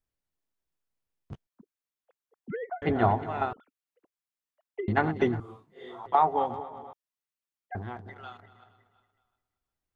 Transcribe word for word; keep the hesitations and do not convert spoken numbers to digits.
Cái nhóm uh, kỹ năng tình bao gồm chẳng hạn như là